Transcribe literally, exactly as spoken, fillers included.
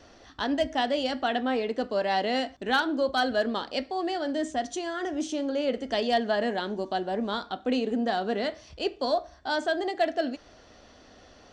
அந்த கதையை படமா எடுக்க போறாரு ராம் கோபால் வர்மா. எப்பவுமே வந்து சர்ச்சையான விஷயங்களே எடுத்து கையாள்வாரு ராம் கோபால் வர்மா. அப்படி இருந்த அவரு இப்போ சந்தன கடத்தல்